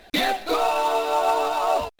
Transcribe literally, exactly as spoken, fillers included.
Get go!